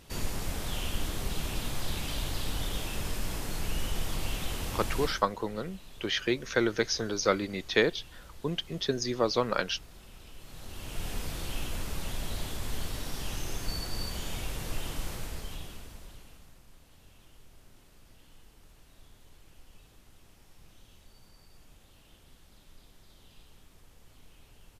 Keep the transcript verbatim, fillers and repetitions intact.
Temperaturschwankungen, durch Regenfälle wechselnde Salinität und intensiver Sonneneinstrahlung.